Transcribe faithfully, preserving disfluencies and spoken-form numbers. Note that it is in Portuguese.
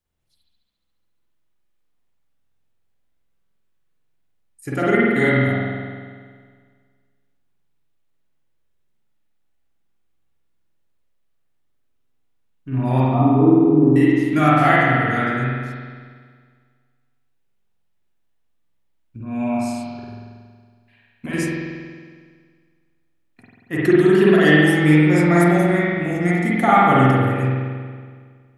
Você tá brincando, cara. Nossa, à noite. Não, à tarde, na verdade, né? Nossa, velho. Mas é que o duro que é movimento, mas é mais movimento, movimento de carro ali também, né?